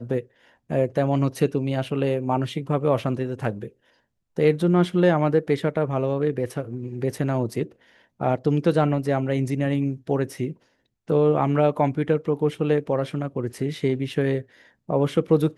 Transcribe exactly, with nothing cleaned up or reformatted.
থাকবে, আহ, তেমন হচ্ছে তুমি আসলে মানসিকভাবে অশান্তিতে থাকবে। তো এর জন্য আসলে আমাদের পেশাটা ভালোভাবে বেছা বেছে নেওয়া উচিত। আর তুমি তো জানো যে আমরা ইঞ্জিনিয়ারিং পড়েছি, তো আমরা কম্পিউটার প্রকৌশলে পড়াশোনা করেছি সেই বিষয়ে। অবশ্য প্রযুক্তি